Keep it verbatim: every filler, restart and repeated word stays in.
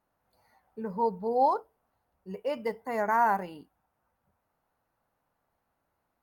الهبوط، الاضطراري.